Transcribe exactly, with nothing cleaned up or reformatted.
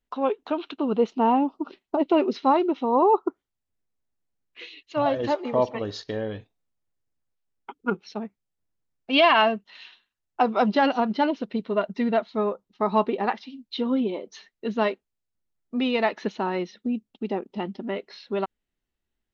quite comfortable with this now. I thought it was fine before. So I That is totally properly respect. scary. Oh, sorry. Yeah, I'm I'm jealous I'm jealous of people that do that for for a hobby and actually enjoy it. It's like me and exercise. We we don't tend to mix. We're